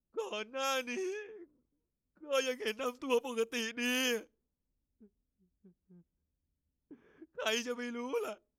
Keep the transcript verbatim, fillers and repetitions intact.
ก่อนหน้านี้ก็ยังเห็นทำตัวปกติดีใครจะไม่รู้ล่ะ